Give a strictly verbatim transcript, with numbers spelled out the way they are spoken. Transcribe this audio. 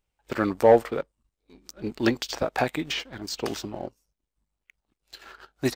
that are involved with that and linked to that package and install them all. These